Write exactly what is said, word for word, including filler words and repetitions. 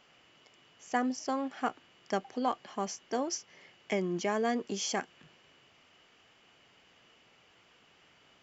Samsung Hub The Plot Hostels and Jalan Ishak